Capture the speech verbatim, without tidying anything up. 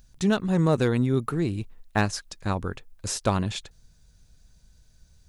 "Do not my mother and you agree?" asked Albert, astonished.